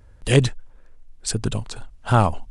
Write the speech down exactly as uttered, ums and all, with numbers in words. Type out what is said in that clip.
"Dead?" said the doctor. "How?"